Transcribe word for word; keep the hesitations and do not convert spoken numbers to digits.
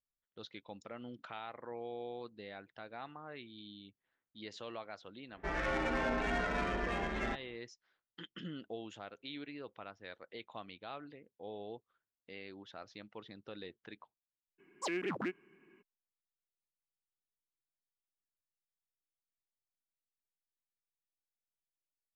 los que compran un carro de alta gama y, y es solo a gasolina, porque la mía es o usar híbrido para ser ecoamigable o eh, usar cien por ciento eléctrico.